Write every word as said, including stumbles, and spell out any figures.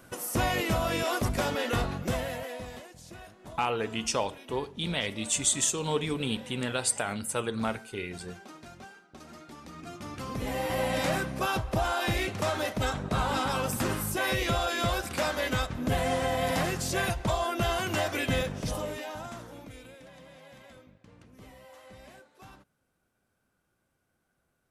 Alle diciotto i medici si sono riuniti nella stanza del marchese.